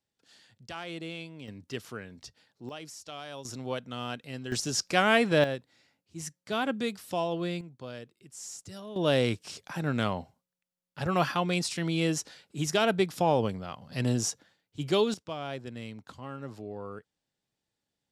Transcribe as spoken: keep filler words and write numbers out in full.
dieting and different lifestyles and whatnot. And there's this guy that he's got a big following, but it's still like, I don't know. I don't know how mainstream he is. He's got a big following though. And his, he goes by the name Carnivore